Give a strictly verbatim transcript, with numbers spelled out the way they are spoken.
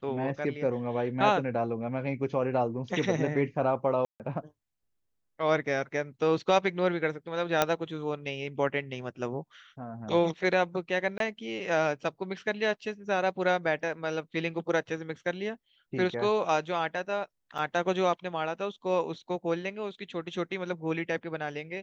तो वो मैं कर स्किप लिया। करूंगा भाई, मैं तो हाँ। नहीं डालूंगा, मैं कहीं कुछ और ही डाल दूं उसके बदले, पेट खराब पड़ा हो मेरा। और क्या और क्या, तो उसको आप इग्नोर भी कर सकते हो, मतलब ज्यादा कुछ वो नहीं है, इंपॉर्टेंट नहीं मतलब वो। हाँ हाँ। तो फिर अब क्या करना है कि अ, सबको मिक्स कर लिया अच्छे से, सारा पूरा बैटर मतलब फिलिंग को पूरा अच्छे से मिक्स कर लिया। फिर ठीक है। उसको अ, जो आटा था, आटा को जो आपने माड़ा था उसको उसको खोल लेंगे, उसकी छोटी छोटी मतलब गोली टाइप के बना लेंगे।